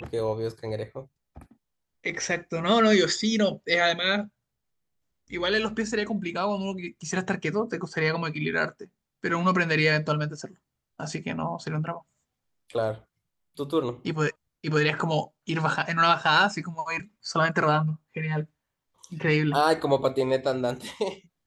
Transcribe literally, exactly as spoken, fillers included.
Porque obvio es cangrejo. Exacto, no, no, yo sí, no. Eh, además, igual en los pies sería complicado cuando uno qui- quisiera estar quieto, te costaría como equilibrarte. Pero uno aprendería eventualmente a hacerlo. Así que no, sería un drama. Claro. Tu turno. Y, pod- y podrías como ir baja en una bajada, así como ir solamente rodando. Genial, increíble. Ay, como patineta andante.